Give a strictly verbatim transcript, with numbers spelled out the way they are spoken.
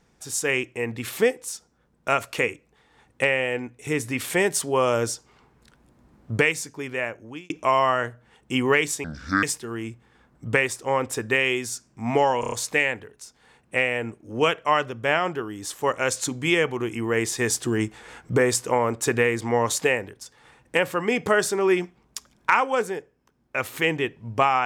to say in defense of Kate. And his defense was basically that we are erasing history based on today's moral standards. And what are the boundaries for us to be able to erase history based on today's moral standards? And for me personally, I wasn't offended by